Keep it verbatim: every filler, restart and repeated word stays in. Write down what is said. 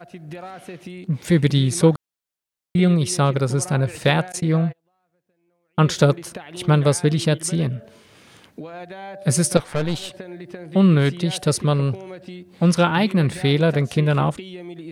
Für die sogenannte Erziehung, ich sage, das ist eine Verziehung, anstatt, ich meine, was will ich erziehen? Es ist doch völlig unnötig, dass man unsere eigenen Fehler den Kindern auf